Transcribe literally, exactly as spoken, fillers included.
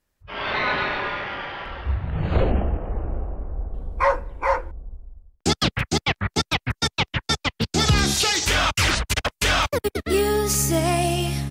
You say